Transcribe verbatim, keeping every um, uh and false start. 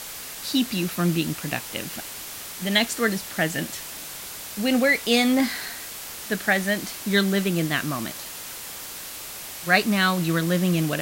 keep you from being productive. The next word is present. When we're in the present, you're living in that moment. Right now, you are living in whatever